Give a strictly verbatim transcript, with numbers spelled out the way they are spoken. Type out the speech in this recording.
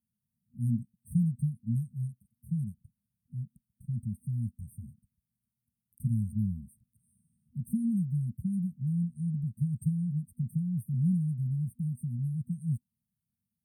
and Trinity Network credit up twenty-five percent. Today's news. The chairman of the private land audit cartel which controls the money of the United States of America is